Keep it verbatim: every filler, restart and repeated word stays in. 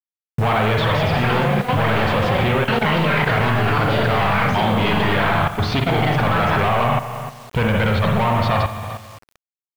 Bwana Yesu asifiwe. Bwana Yesu asifiwe. Karibu katika maombi yetu ya usiku kabla ya kulala. Twende mbele za Bwana sasa.